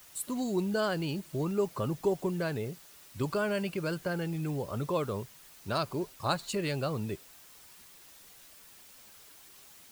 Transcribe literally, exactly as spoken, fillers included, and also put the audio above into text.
వస్తువు ఉందా అని ఫోన్లో కనుక్కోకుండానే దుకాణానికి వెళ్తానని నువ్వు అనుకోవడం నాకు ఆశ్చర్యంగా ఉంది.